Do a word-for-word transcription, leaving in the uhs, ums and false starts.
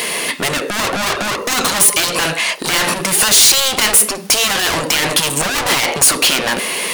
Meine Ur, Ur, Ur, Urgroßeltern lernten die verschiedensten Tiere und deren Gewohnheiten zu kennen.